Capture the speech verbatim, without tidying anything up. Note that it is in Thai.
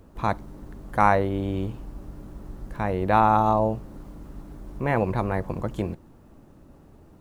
ผัดไก่ไข่ดาวแม่ผมทำอะไรผมก็กิน